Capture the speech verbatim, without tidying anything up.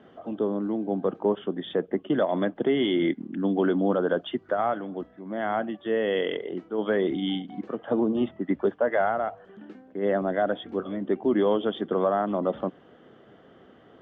appunto lungo un percorso di sette chilometri lungo le mura della città, lungo il fiume Adige, dove i, i protagonisti di questa gara, che è una gara sicuramente curiosa, si troveranno ad affrontare